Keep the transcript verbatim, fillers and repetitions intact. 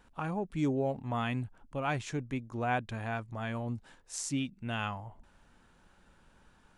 I hope you won't mind, but I should be glad to have my own seat now."